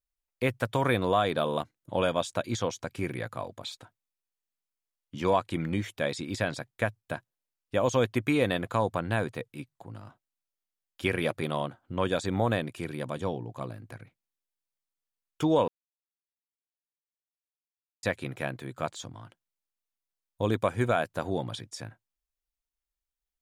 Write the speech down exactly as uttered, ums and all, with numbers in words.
että torin laidalla olevasta isosta kirjakaupasta. Joakim nyhtäisi isänsä kättä ja osoitti pienen kaupan näyteikkunaa. Kirjapinoon nojasi monen kirjava joulukalenteri. Tuolla isäkin kääntyi katsomaan. Olipa hyvä, että huomasit sen.